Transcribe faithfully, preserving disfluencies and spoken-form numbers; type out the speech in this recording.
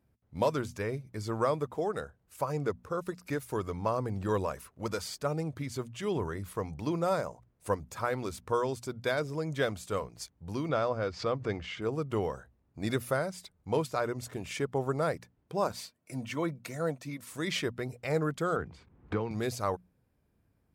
Mother's Day is around the corner. Find the perfect gift for the mom in your life with a stunning piece of jewelry from Blue Nile. From timeless pearls to dazzling gemstones, Blue Nile has something she'll adore. Need it fast? Most items can ship overnight. Plus, enjoy guaranteed free shipping and returns. Don't miss our